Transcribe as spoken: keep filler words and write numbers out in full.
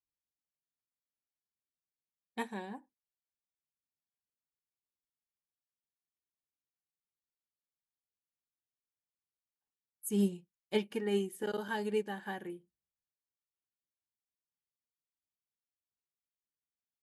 Ajá. Sí, el que le hizo Hagrid a Harry.